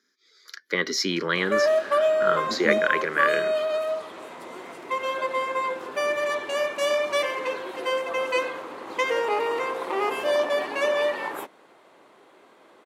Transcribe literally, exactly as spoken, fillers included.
fantasy lands. Um, so yeah, I can, I can imagine.